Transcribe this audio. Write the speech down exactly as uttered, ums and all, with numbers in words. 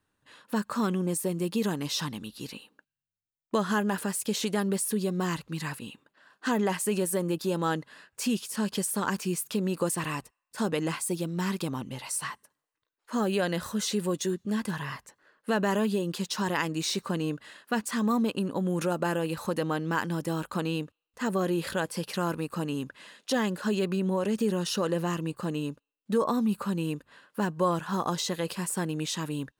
و کانون زندگی را نشانه می‌گیریم. با هر نفس کشیدن به سوی مرگ می‌رویم. هر لحظه زندگیمان تیک تاک ساعتی است که می‌گذرد تا به لحظه مرگمان برسد. پایان خوشی وجود ندارد و برای اینکه چاره اندیشی کنیم و تمام این امور را برای خودمان معنادار کنیم، تواریخ را تکرار می‌کنیم، جنگ‌های بی‌موردی را شعله‌ور می‌کنیم، دعا می‌کنیم و بارها عاشق کسانی می‌شویم